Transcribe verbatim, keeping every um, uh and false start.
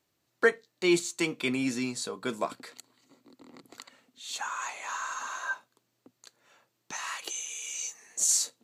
Pretty stinking easy, so good luck. Shia Baggins.